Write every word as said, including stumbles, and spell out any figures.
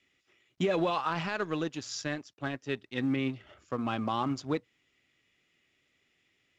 Yeah, well, I had a religious sense planted in me from my mom's wit